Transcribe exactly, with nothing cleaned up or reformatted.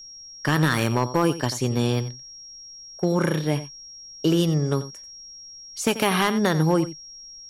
Kanaemo poikasineen, kurre, linnut sekä hännän huippu